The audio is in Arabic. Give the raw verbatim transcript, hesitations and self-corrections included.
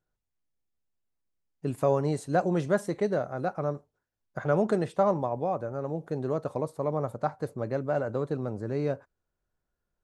الفوانيس، لا ومش بس كده، لا انا احنا ممكن نشتغل مع بعض. يعني انا ممكن دلوقتي خلاص طالما انا فتحت في مجال بقى الادوات المنزليه